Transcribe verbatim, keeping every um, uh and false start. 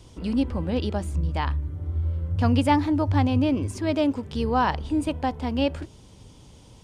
유니폼을 입었습니다. 경기장 한복판에는 스웨덴 국기와 흰색 바탕의